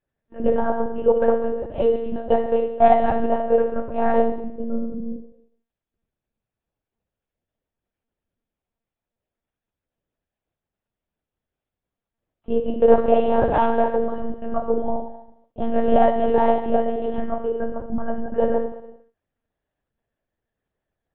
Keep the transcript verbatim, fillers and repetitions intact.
Digo, pero el no tal vez para la vida, pero no real. Sí, creo que ella habla como de un tema como en realidad de la identidad de género, no como las mujeres.